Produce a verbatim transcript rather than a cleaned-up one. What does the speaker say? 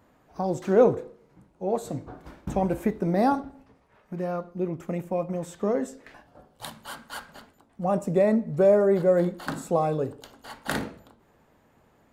Holes drilled. Awesome. Time to fit the mount with our little twenty-five mil screws. Once again, very, very slowly.